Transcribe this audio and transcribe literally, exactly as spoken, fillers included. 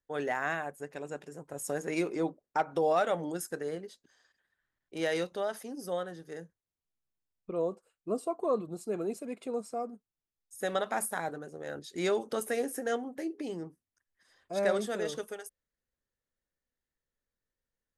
Molhados, aquelas apresentações aí. Eu, eu adoro a música deles. E aí eu tô afinzona de ver. Pronto. Lançou quando? No cinema? Nem sabia que tinha lançado. Semana passada, mais ou menos. E eu tô sem cinema um tempinho. Acho que a É, última vez que então. eu fui no